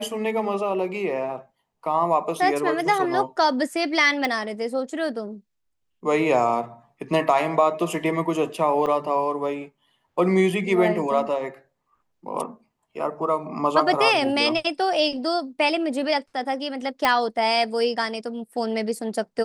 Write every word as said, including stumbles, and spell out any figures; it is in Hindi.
सुनने का मजा अलग ही है यार। कहाँ वापस सच में ईयरबड्स में मतलब हम सुनो। लोग कब से प्लान बना रहे थे, सोच रहे हो तुम? वही यार, इतने टाइम बाद तो सिटी में कुछ अच्छा हो रहा था, और वही, और म्यूजिक इवेंट वही हो रहा तो। था एक, और यार पूरा मजा और पता खराब है हो गया। मैंने तो एक दो पहले मुझे भी लगता था कि मतलब क्या होता है, वही गाने तुम फोन में भी सुन सकते